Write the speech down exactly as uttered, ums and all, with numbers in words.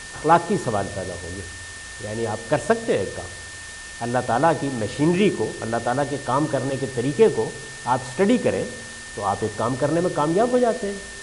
अखलाकी सवाल पैदा होंगे। यानी आप कर सकते हैं काम, अल्लाह ताला की मशीनरी को, अल्लाह ताला के काम करने के तरीके को आप स्टडी करें तो आप एक काम करने में कामयाब हो जाते हैं।